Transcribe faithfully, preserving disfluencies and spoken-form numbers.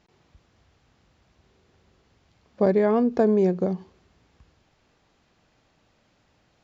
вариант омега